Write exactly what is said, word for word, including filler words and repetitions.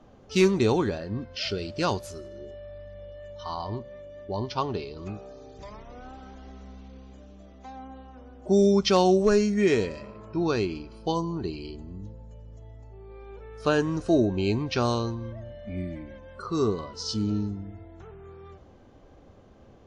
应留人，水调子，唐·王昌龄。孤舟微月对风林，分付明征与客心。